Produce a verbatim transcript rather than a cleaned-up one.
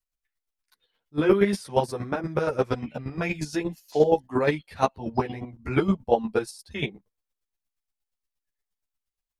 Lewis was a member of an amazing four Grey Cup winning Blue Bombers team.